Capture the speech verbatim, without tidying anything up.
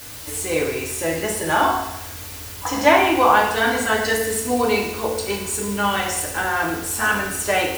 series, so listen up. Today what I've done is I just this morning cooked in some nice um, salmon steak